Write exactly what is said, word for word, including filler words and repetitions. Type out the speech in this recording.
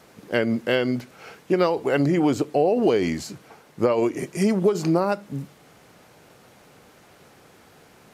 And, and you know, and he was always, though, he was not